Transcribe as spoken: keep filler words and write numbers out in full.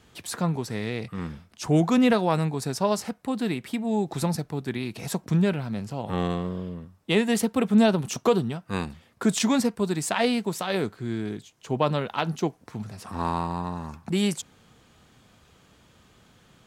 깊숙한 곳에 음. 조근이라고 하는 곳에서 세포들이 피부 구성 세포들이 계속 분열을 하면서 음. 얘네들이 세포를 분열하다 보면 죽거든요. 음. 그 죽은 세포들이 쌓이고 쌓여요. 그 조반월 안쪽 부분에서. 아. 이